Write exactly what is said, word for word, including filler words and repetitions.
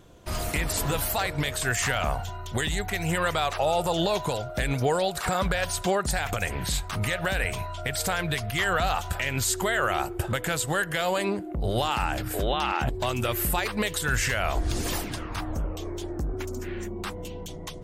It's the Fight Mixer Show, where you can hear about all the local and world combat sports happenings. Get ready. It's time to gear up and square up because we're going live. Live on the Fight Mixer Show.